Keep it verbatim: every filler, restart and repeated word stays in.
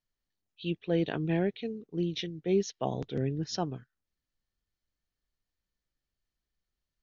He played American Legion baseball during the summer.